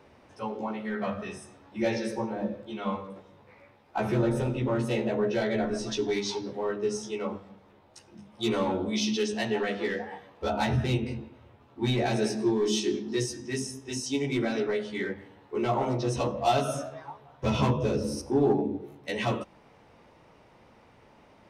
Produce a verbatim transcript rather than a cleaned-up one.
don't want to hear about this. You guys just want to, you know, I feel like some people are saying that we're dragging out the situation, or this, you know, you know, we should just end it right here. But I think we as a school should, this, this, this unity rally right here will not only just help us, but help the school and help